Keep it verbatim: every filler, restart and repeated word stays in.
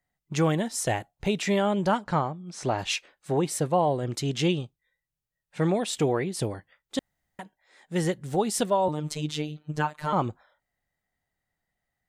Join us at patreon.com slash voiceofallmtg. For more stories or just visit voiceofallmtg dot com.